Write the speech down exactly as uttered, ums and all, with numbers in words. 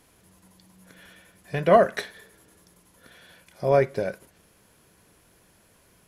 and arc. I like that.